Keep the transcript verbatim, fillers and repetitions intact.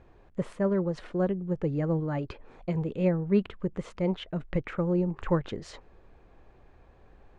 The cellar was flooded with a yellow light, and the air reeked with the stench of petroleum torches.